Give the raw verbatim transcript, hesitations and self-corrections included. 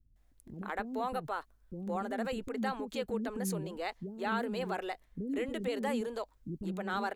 அட போங்கப்பா, போன தடவை இப்படித்தான் முக்கிய கூட்டம்னு சொன்னீங்க, யாருமே வரல. ரெண்டு பேர் தான் இருந்தோம். இப்ப நான் வரல.